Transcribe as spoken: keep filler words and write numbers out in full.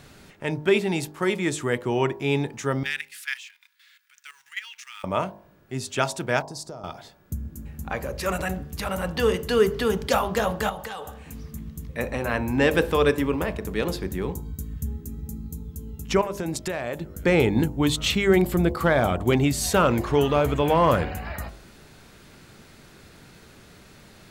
and beaten his previous record in dramatic fashion. But the real drama is just about to start. I go, Jonathan, Jonathan, do it, do it, do it, go, go, go, go. And, and I never thought that he would make it, to be honest with you. Jonathan's dad, Ben, was cheering from the crowd when his son crawled over the line.